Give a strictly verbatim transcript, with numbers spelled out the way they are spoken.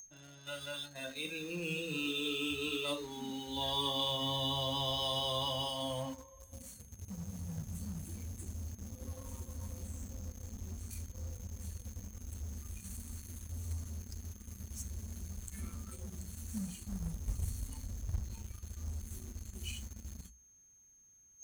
إلا الله